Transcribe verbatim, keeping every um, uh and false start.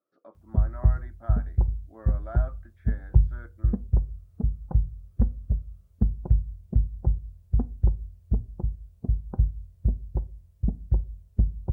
of the minority party were allowed to chair certain